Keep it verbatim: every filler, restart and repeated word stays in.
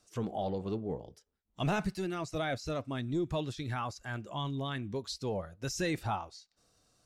from all over the world. I'm happy to announce that I have set up my new publishing house and online bookstore, The Safe House.